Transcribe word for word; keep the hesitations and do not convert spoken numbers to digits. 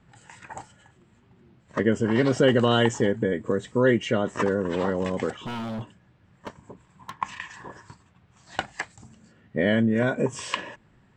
I guess if you're going to say goodbye, say it big. Of course, great shots there, the Royal Albert Hall. And yeah, it's